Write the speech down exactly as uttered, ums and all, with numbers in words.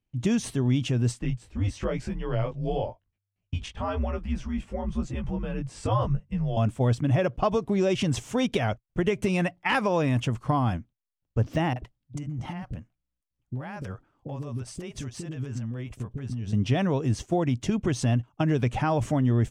reduce the reach of the state's three strikes and you're out law. Each time one of these reforms was implemented, some in law enforcement had a public relations freakout, predicting an avalanche of crime. But that didn't happen. Rather, although the state's recidivism rate for prisoners in general is forty-two percent under the California